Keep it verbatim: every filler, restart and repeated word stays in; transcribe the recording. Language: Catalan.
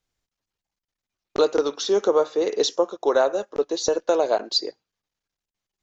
La traducció que va fer és poc acurada però té certa elegància.